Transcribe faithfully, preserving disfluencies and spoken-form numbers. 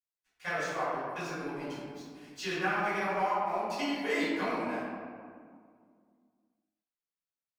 catastrophic physical injuries. She is now making a mark on T V. Come on now.